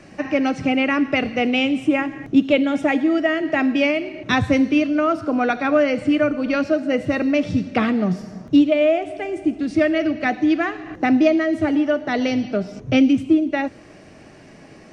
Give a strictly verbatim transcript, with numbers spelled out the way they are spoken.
que nos generan pertenencia y que nos ayudan también a sentirnos, como lo acabo de decir, orgullosos de ser mexicanos. Y de esta institución educativa también han salido talentos en distintas